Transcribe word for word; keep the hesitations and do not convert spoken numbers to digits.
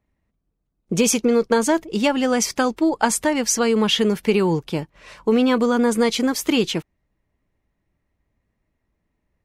Десять минут назад я влилась в толпу, оставив свою машину в переулке. У меня была назначена встреча.